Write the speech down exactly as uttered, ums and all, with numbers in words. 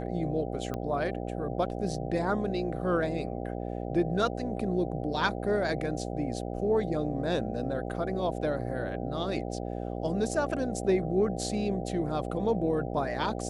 Eumolpus replied, to rebut this damning harangue, that nothing can look blacker against these poor young men than their cutting off their hair at night. On this evidence, they would seem to have come aboard by accident.